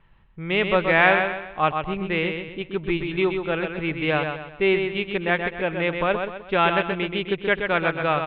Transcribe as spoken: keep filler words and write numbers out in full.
में बगैर अर्थिंग दे एक बिजली उपकरण खरीदिया ते इसगी कनेक्ट करने पर अचानक मिगी एक झटका लगा।